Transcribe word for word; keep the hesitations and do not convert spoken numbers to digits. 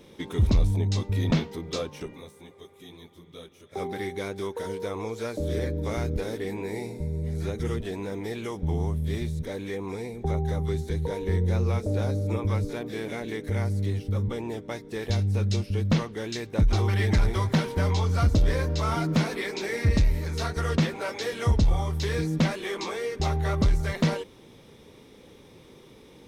И как нас не покинет удача, нас не покинет удача. А бригаду каждому за свет подарены. За грудинами любовь искали мы. Пока высыхали голоса, снова собирали краски. Чтобы не потеряться, души трогали до глубины. А бригаду каждому за свет подарены. За грудинами любовь искали мы. Пока высыхали